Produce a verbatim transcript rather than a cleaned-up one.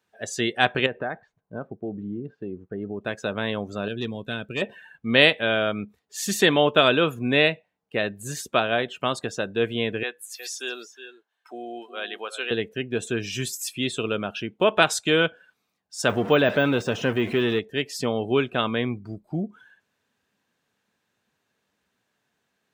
c'est après taxe. Il hein, ne faut pas oublier, c'est, vous payez vos taxes avant et on vous enlève les montants après. Mais euh, si ces montants-là venaient qu'à disparaître, je pense que ça deviendrait difficile pour euh, les voitures électriques de se justifier sur le marché. Pas parce que ça ne vaut pas la peine de s'acheter un véhicule électrique si on roule quand même beaucoup,